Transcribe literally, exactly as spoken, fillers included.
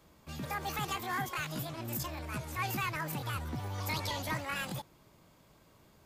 Don't be afraid to have your house parties even if there's children, man. Stories around the house like that. Drinking and drunk around.